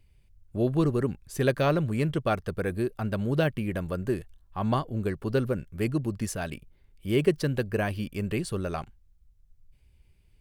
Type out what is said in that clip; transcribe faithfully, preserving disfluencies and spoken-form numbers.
ஒவ்வொருவரும் சில காலம் முயன்று பார்த்த பிறகு அந்த மூதாட்டியிடம் வந்து அம்மா உங்கள் புதல்வன் வெகு புத்திசாலி ஏகச் சந்தக்கிராஹி என்றே சொல்லலாம்.